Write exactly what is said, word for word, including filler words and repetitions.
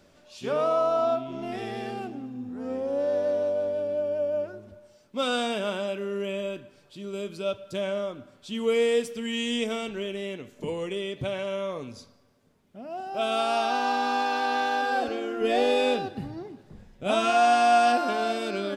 shining red. My red, she lives uptown. She weighs three hundred forty pounds. I red, I